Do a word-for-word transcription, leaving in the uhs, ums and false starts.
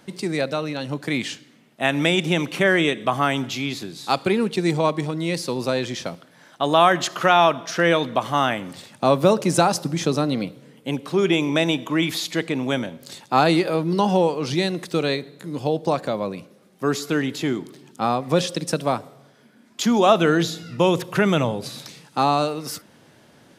Chytili a dali na ňo kríž. And made him carry it behind Jesus. A prinútili ho, aby ho niesol za Ježiša. A large crowd trailed behind. A veľký zástup išiel za nimi. Including many grief-stricken women. Aj mnoho žien, ktoré ho oplakávali. Verse thirty-two. A verš tridsaťdva. Two others, both criminals. A